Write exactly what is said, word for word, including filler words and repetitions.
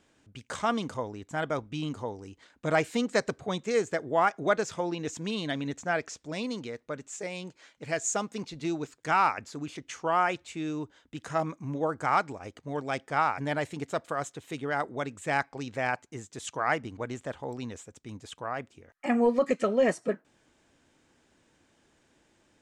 becoming holy. It's not about being holy. But I think that the point is that why, what does holiness mean? I mean, it's not explaining it, but it's saying it has something to do with God. So we should try to become more godlike, more like God. And then I think it's up for us to figure out what exactly that is describing. What is that holiness that's being described here? And we'll look at the list, but